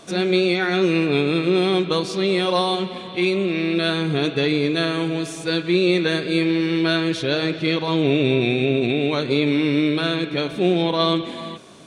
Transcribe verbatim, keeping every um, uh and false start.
سميعا بصيرا إنا هديناه السبيل إما شاكرا وإما كفورا